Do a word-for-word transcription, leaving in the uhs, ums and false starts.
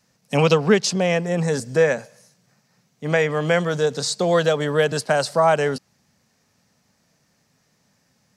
And with a rich man in his death, you may remember that the story that we read this past Friday was